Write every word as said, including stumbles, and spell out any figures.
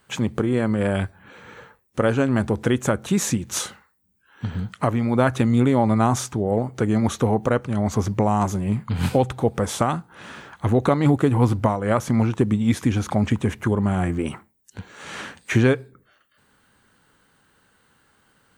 príjem je, prežeňme to, tridsať tisíc uh-huh. a vy mu dáte milión na stôl, tak jemu z toho prepne, on sa zblázni, uh-huh. odkope sa a v okamihu, keď ho zbalia, si môžete byť istí, že skončíte v ťurme aj vy. Čiže